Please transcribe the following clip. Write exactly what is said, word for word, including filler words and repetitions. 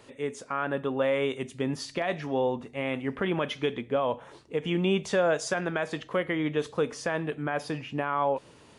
it's on a delay, it's been scheduled, and you're pretty much good to go. If you need to send the message quicker, you just click send message now.